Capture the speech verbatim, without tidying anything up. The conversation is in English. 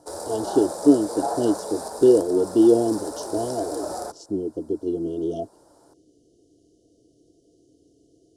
I should think the place for Bill would be on the trolley, sneered the Bibliomaniac.